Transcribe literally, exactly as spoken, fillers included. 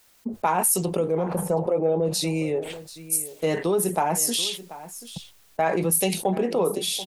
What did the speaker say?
O passo do programa, porque é um programa de é, doze passos, tá? E você tem que cumprir todos.